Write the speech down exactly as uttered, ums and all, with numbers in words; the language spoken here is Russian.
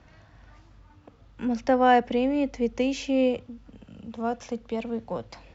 мостовая премия две тысячи двадцать первый год